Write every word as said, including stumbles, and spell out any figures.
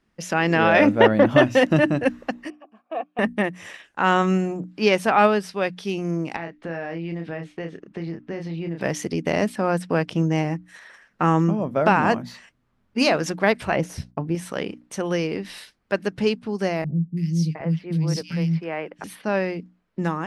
Yes, I Yeah, know. very nice. Um, yeah, so I was working at the university. There's, there's a university there, so I was working there. Um, Oh, very but nice. yeah, it was a great place, obviously, to live. But the people there, as, as you would appreciate, are so nice.